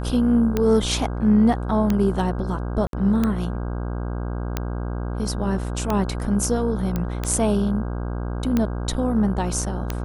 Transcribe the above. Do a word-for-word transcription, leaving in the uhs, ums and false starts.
king will shed not only thy blood but mine." His wife tried to console him, saying, "Do not torment thyself.